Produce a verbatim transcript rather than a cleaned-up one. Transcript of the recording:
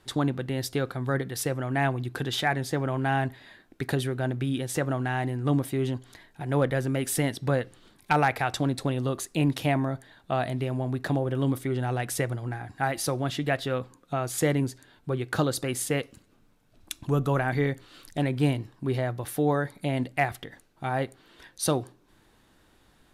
twenty, but then still converted to seven oh nine when you could have shot in seven oh nine because you're going to be in seven oh nine in LumaFusion. I know it doesn't make sense, but I like how twenty twenty looks in camera. Uh, and then when we come over to LumaFusion, I like seven oh nine. All right, so once you got your uh, settings where your color space set, we'll go down here. And again, we have before and after. All right, so